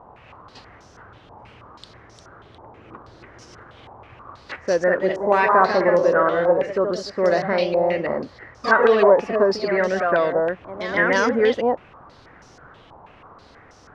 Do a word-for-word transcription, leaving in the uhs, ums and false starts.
So then it would slack off a little bit on her, but it's still just sort of hanging and not really where it's supposed to be on her shoulder. And now here's Aunt